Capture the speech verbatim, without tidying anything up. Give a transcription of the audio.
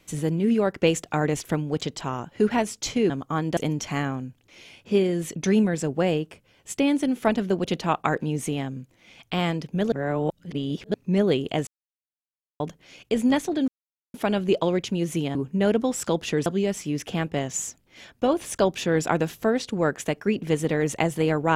This is a New York-based artist from Wichita who has two on in town. His Dreamers Awake stands in front of the Wichita Art Museum, and Millie, Millie as called, is nestled in front of the Ulrich Museum, notable sculptures of W S U's campus. Both sculptures are the first works that greet visitors as they arrive